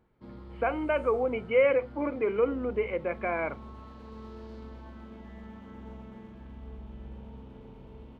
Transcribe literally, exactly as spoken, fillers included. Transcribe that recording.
Sandaga woni jeere ɓurde lollude e Dakar.